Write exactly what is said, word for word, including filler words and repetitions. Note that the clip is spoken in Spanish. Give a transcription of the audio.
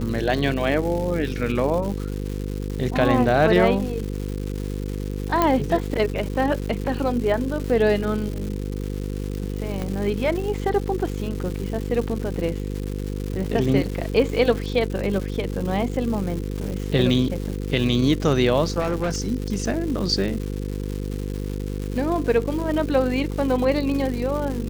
el año nuevo, el reloj, el ah, calendario. Ahí... Ah, estás cerca, estás, estás rondeando, pero en un... No sé, no diría ni cero punto cinco, quizás cero punto tres. Pero estás el cerca. Es el objeto, el objeto, no es el momento, es el, el ni objeto. El niñito Dios o algo así, quizás, no sé. No, pero ¿cómo van a aplaudir cuando muere el niño Dios?